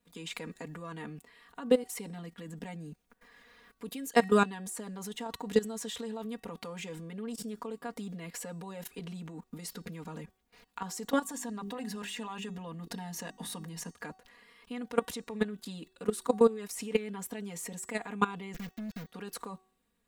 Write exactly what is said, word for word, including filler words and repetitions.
protějškem Erdoganem, aby sjednali klid zbraní. Putin s Erdoganem se na začátku března sešli hlavně proto, že v minulých několika týdnech se boje v Idlíbu vystupňovaly. A situace se natolik zhoršila, že bylo nutné se osobně setkat. Jen pro připomenutí, Rusko bojuje v Sýrii na straně syrské armády, Turecko